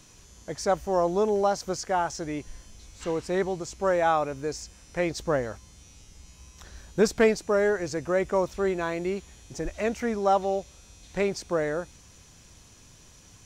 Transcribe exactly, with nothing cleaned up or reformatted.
except for a little less viscosity, so it's able to spray out of this paint sprayer. This paint sprayer is a Graco three ninety. It's an entry-level paint sprayer.